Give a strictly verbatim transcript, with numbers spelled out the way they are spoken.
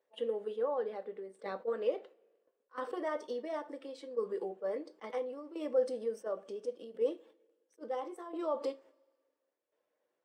option over here, all you have to do is tap on it. After that, eBay application will be opened and you'll be able to use the updated eBay. So that is how you update